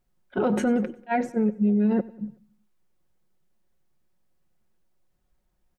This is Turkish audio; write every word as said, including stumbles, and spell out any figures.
Atını çizersin diye mi?